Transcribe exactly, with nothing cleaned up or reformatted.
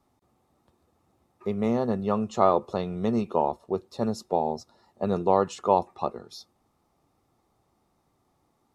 A man and young child playing mini golf with tennis balls and enlarged golf putters.